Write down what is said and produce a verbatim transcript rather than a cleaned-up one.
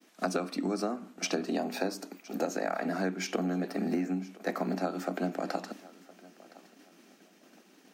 Als er auf die Uhr sah, stellte Jan fest, dass er eine halbe Stunde mit dem Lesen der Kommentare verplempert hatte.